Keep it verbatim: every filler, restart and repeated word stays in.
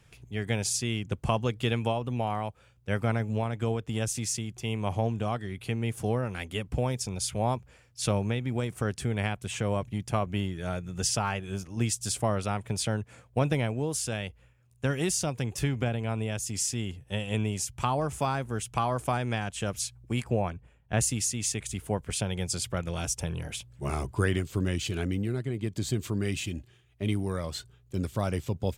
You're going to see the public get involved tomorrow. They're going to want to go with the S E C team, a home dog. Are you kidding me, Florida? And I get points in the Swamp. So maybe wait for a two and a half to show up. Utah be uh, the side, at least as far as I'm concerned. One thing I will say, there is something to betting on the S E C in these Power Five versus Power Five matchups. Week one, S E C sixty-four percent against the spread the last ten years. Wow, great information. I mean, you're not going to get this information anywhere else than the Friday Football